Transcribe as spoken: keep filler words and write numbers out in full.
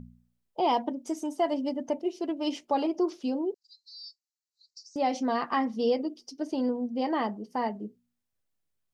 É, pra ser sincera, às vezes eu até prefiro ver spoiler do filme se asmar a ver do que, tipo assim, não ver nada, sabe?